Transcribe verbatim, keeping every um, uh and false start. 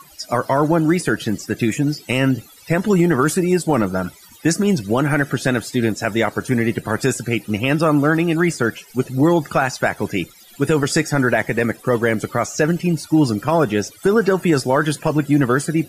are R one research institutions, and Temple University is one of them. This means one hundred percent of students have the opportunity to participate in hands-on learning and research with world-class faculty. With over six hundred academic programs across seventeen schools and colleges, Philadelphia's largest public university